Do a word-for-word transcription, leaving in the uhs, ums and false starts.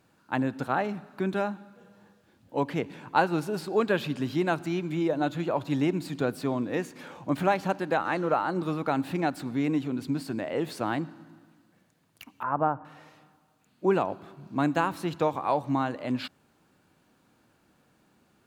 Eine drei, Günther? Okay, also es ist unterschiedlich, je nachdem, wie natürlich auch die Lebenssituation ist. Und vielleicht hatte der ein oder andere sogar einen Finger zu wenig und es müsste eine elf sein. Aber Urlaub, man darf sich doch auch mal entspannen.